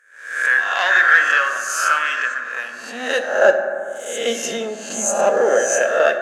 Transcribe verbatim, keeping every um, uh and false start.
All the great deals, so many different things. Uh, eighteen Star Wars. Uh,